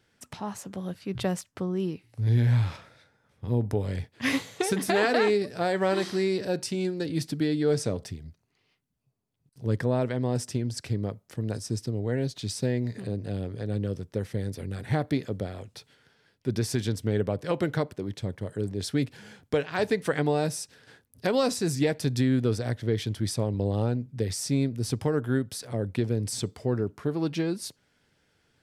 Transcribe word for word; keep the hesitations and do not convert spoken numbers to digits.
It's possible if you just believe. Yeah. Oh, boy. Cincinnati, ironically, a team that used to be a U S L team. Like a lot of M L S teams came up from that system awareness, just saying. And um, and I know that their fans are not happy about the decisions made about the Open Cup that we talked about earlier this week. But I think for M L S, M L S is yet to do those activations we saw in Milan. They seem, the supporter groups are given supporter privileges.